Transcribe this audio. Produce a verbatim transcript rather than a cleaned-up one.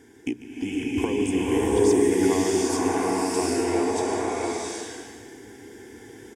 the pros and advantages of the cons.